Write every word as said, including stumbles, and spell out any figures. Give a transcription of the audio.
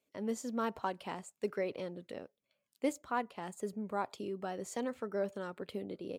and this is my podcast, The Great Antidote. This podcast has been brought to you by the Center for Growth and Opportunity